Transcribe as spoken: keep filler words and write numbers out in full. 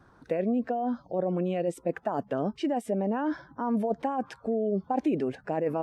puternică, o Românie respectată și, de asemenea, am votat cu partidul care va